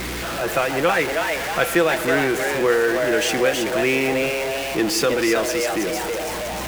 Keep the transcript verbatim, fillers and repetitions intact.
I thought, you know, I, I feel like Ruth, where, you know, she went and gleaned in somebody else's field.